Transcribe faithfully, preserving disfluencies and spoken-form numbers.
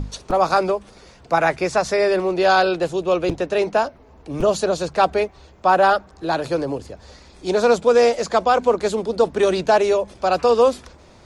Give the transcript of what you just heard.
trabajando para que esa sede del Mundial de Fútbol veinte treinta no se nos escape para la región de Murcia. Y no se nos puede escapar porque es un punto prioritario para todos.